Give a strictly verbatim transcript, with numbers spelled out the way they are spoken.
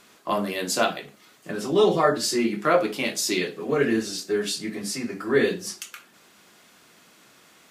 on the inside. And it's a little hard to see, you probably can't see it, but what it is is there's you can see the grids